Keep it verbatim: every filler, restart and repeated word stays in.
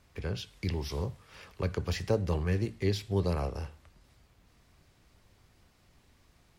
i l'ozó, la capacitat del medi és moderada.